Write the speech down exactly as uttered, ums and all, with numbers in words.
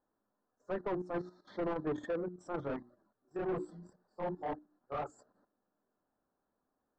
cinquante-cinq chemin des Chênes Saint-Jacques, zéro six, cent trente, Grasse.